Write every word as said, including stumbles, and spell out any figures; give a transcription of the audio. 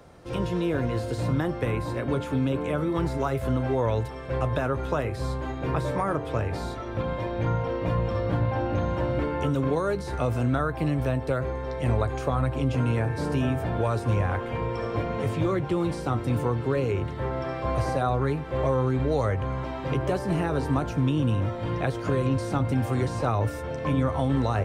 Engineering is the cement base at which we make everyone's life in the world a better place, a smarter place. In the words of an American inventor and electronic engineer, Steve Wozniak, if you're doing something for a grade, a salary, or a reward, it doesn't have as much meaning as creating something for yourself in your own life.